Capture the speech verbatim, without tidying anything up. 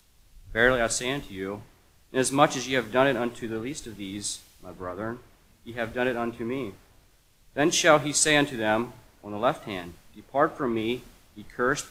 Verily I say unto you, inasmuch as ye have done it unto the least of these, my brethren, ye have done it unto me. Then shall he say unto them on the left hand, Depart from me, ye cursed,